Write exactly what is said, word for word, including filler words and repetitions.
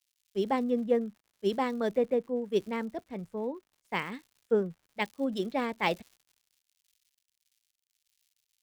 Ủy ban Nhân dân, Ủy ban em tê tê quy Việt Nam cấp thành phố, xã, phường, đặc khu diễn ra tại